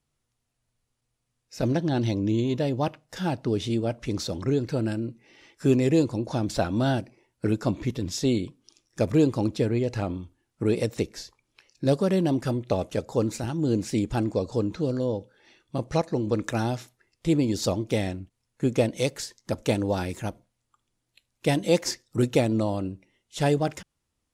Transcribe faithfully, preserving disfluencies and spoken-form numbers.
สำนักงานแห่งนี้ได้วัดค่าตัวชี้วัดเพียงสองเรื่องเท่านั้นคือในเรื่องของความสามารถหรือ competency กับเรื่องของจริยธรรมหรือ ethics แล้วก็ได้นำคำตอบจากคน สามหมื่นสี่พัน กว่าคนทั่วโลกมาพลอตลงบนกราฟที่มีอยู่สองแกนคือแกน x กับแกน y ครับแกน x หรือแกนนอนใช้วัด